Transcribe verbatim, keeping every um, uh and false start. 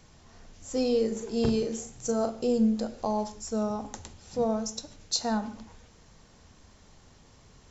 This is the end of the first chapter.